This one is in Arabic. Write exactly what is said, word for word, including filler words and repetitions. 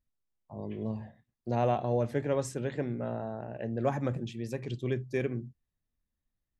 والله. لا لا، هو الفكرة بس الرخم آه، ان الواحد ما كانش بيذاكر طول الترم.